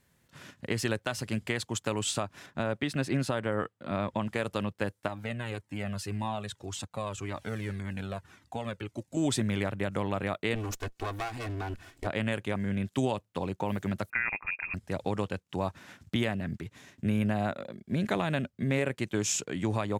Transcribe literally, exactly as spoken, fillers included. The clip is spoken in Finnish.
esille tässäkin keskustelussa. Business Insider on kertonut, että Venäjä tienasi maaliskuussa kaasu- ja öljymyynnillä kolme pilkku kuusi miljardia dollaria ennustettua vähemmän ja energiamyynnin tuotto oli kolmekymmentä prosenttia odotettua pienempi. Niin minkälainen merkitys, Juha